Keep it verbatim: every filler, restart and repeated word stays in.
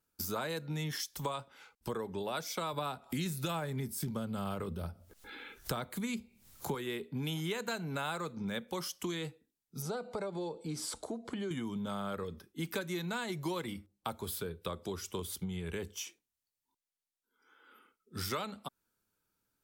zajedništva proglašava izdajnicima naroda. Takvi koje ni jedan narod ne poštuje, zapravo iskupljuju narod i kad je najgori, ako se takvo što smije reći. Jean